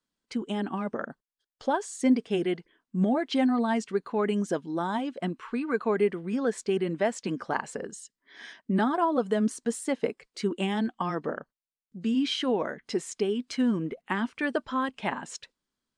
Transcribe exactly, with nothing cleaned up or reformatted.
to Ann Arbor, plus syndicated more generalized recordings of live and pre-recorded real estate investing classes, not all of them specific to Ann Arbor. Be sure to stay tuned after the podcast